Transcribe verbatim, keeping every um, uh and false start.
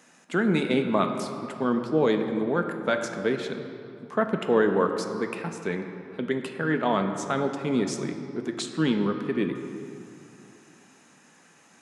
During the eight months which were employed in the work of excavation, the preparatory works of the casting had been carried on simultaneously with extreme rapidity.